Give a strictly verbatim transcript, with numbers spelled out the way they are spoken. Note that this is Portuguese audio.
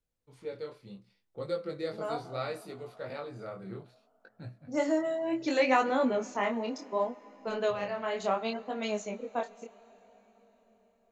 Eu fui até o fim. Quando eu aprender a fazer Nossa, slice, eu vou ficar realizado, viu? que legal. Não, dançar é muito bom. Quando eu era É. mais jovem, eu também, eu sempre participei.